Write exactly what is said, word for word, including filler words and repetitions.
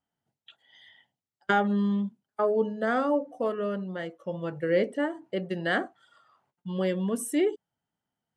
Um, I will now call on my co-moderator, Edna Mwemusi.